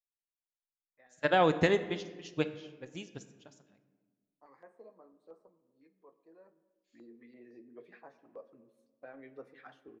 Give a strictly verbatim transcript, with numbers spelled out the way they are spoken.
السابع والتامن مش مش وحش، لذيذ بس مش أحسن حاجة. أنا باحس لمّا المسلسل بيكبر كده بي بي بيبقى في حشو بقى في النُص، فاهم، بيفضل في حشو.